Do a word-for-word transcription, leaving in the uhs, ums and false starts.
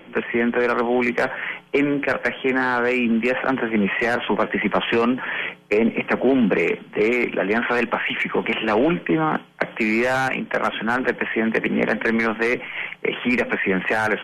presidente de la República en Cartagena de Indias antes de iniciar su participación en esta cumbre de la Alianza del Pacífico, que es la última actividad internacional del presidente Piñera en términos de eh, giras presidenciales